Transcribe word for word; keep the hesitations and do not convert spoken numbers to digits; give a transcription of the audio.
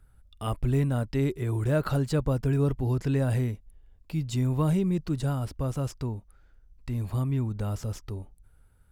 आपले नाते एवढ्या खालच्या पातळीवर पोहोचले आहे की जेव्हाही मी तुझ्या आसपास असतो तेव्हा मी उदास असतो.